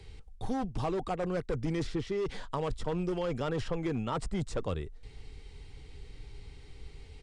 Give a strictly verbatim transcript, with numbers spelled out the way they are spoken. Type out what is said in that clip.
খুব ভালো কাটানো একটা দিনের শেষে আমার ছন্দময় গানের সঙ্গে নাচতে ইচ্ছা করে।